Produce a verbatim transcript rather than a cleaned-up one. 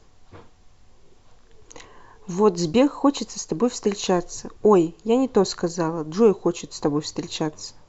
вот сбер хочется с тобой встречаться ой я не то сказала джой хочет с тобой встречаться